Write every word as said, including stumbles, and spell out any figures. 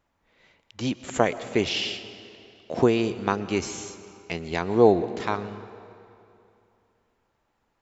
Deep fried fish, Kueh Manggis, and Yang Rou Tang.